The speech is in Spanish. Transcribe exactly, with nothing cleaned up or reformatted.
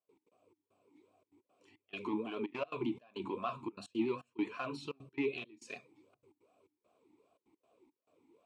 El conglomerado británico más conocido fue Hanson P L C.